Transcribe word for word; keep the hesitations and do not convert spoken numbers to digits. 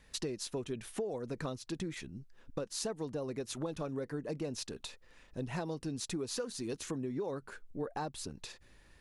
States voted for the Constitution, but several delegates went on record against it, and Hamilton's two associates from New York were absent.